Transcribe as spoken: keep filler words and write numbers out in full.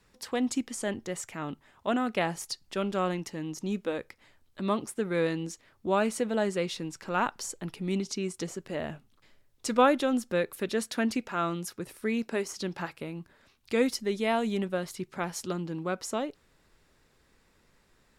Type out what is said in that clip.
twenty percent discount on our guest John Darlington's new book, Amongst the Ruins, Why Civilizations Collapse and Communities Disappear. To buy John's book for just twenty pounds with free postage and packing, go to the Yale University Press London website